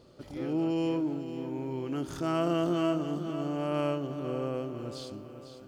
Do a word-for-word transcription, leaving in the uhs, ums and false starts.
ونخاس